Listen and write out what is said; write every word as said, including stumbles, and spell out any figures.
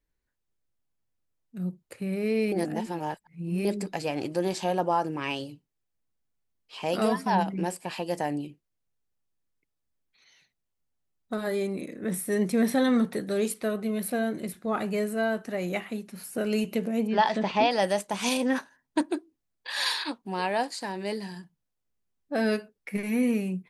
اوكي، ايوه ندفع. هي فهمت. بتبقى يعني الدنيا شايلة بعض معايا، حاجة اه فهمت. ماسكة حاجة تانية. اه يعني بس انتي مثلا ما تقدريش تاخدي مثلا اسبوع اجازة تريحي تفصلي تبعدي لا تسافري؟ استحالة، ده استحالة. معرفش اعملها. اوكي.